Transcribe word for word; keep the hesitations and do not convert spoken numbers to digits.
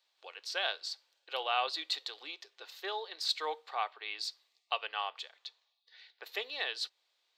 what it says. It allows you to delete the fill and stroke properties of an object. The thing is,